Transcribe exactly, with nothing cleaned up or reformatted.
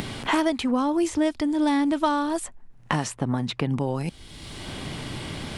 "Haven't you always lived in the Land of Oz?" asked the Munchkin boy.